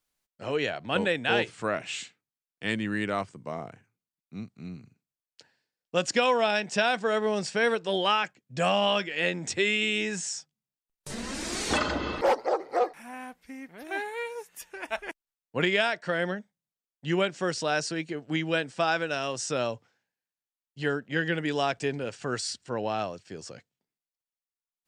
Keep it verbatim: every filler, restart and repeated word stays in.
Oh yeah, Monday both, night, both fresh. Andy Reid off the bye. Mm-mm. Let's go, Ryan. Time for everyone's favorite, the lock, dog, and tease. Happy birthday. What do you got, Kramer? You went first last week. We went five and zero, so you're you're going to be locked into first for a while. It feels like.